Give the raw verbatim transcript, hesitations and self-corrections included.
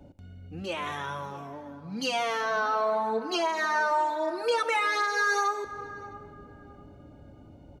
喵喵喵喵喵。